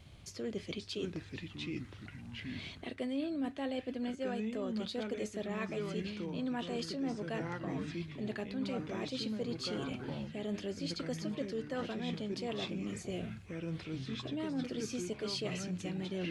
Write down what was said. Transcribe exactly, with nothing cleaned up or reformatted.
Destul de fericit. de fericit. Dar când în inima ta le ai pe Dumnezeu, ai totul. Și oricât de sărac ai fi, în inima ta ești cel mai bogat om, pentru că atunci ai pace și fericire. Iar într-o zi știi că sufletul tău va merge în cer la Dumnezeu. Femeia mărturisise că și ea simțea mereu